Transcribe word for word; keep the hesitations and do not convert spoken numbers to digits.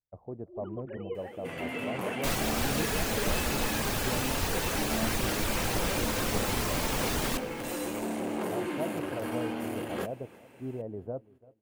ходят по многим уголкам порядок и реализацию